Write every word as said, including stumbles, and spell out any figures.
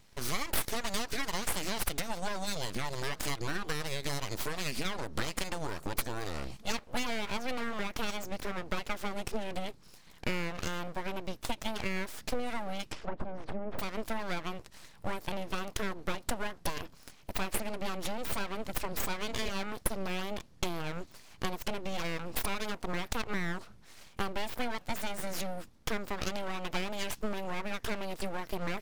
That's coming up here. That's the have to do. Whoa, whoa, you got a Marquette Murder, you got it in front of you here. We're breaking to work. What's going on? Yep, well, uh, as we know, Marquette has become a biker-friendly community. Um, and we're going to be kicking off Commuter Week, which is June seventh through eleventh, with an event called Bike to Work Day. It's actually going to be on June seventh. It's from seven a.m. to nine a.m. And it's going to be um, starting at the Marquette Mall. And basically what this is, is you come from anywhere in the Garnier Spring, wherever you're coming, if you work in Marquette.